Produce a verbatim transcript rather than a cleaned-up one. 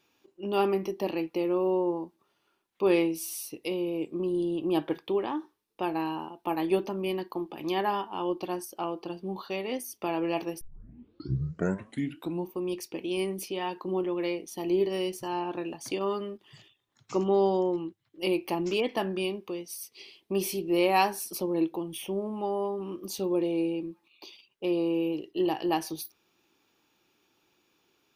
Nuevamente te reitero, pues, eh, mi, mi apertura para, para yo también acompañar a, a otras, a otras mujeres para hablar de esto. Compartir cómo fue mi experiencia, cómo logré salir de esa relación, cómo eh, cambié también pues mis ideas sobre el consumo, sobre eh, la, la sus-